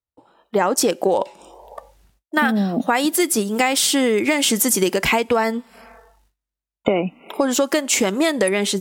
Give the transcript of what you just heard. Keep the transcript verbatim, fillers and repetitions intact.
了解过。那怀疑自己应该是认识自己的一个开端，对，或者说更全面的认识